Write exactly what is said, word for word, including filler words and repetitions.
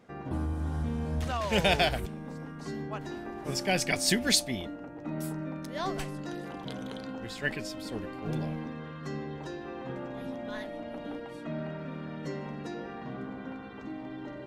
So, what? Well, this guy's got super speed. We all got super speed. We're drinking some sort of cola.